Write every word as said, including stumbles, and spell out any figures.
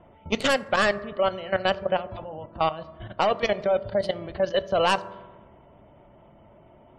You can't ban people on the internet without probable cause. I hope you enjoyed Cursing because it's the last